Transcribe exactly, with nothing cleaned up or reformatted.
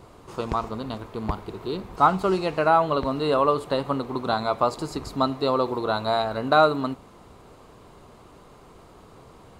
Five mark வந்து negative mark இருக்குது. கான்சோலிகேட்டடாக உங்களுக்கு வந்து எவ்வளோ ஸ்டைஃபண்ட் கொடுக்குறாங்க, ஃபஸ்ட்டு சிக்ஸ் மந்த் எவ்வளோ கொடுக்குறாங்க, ரெண்டாவது மந்த்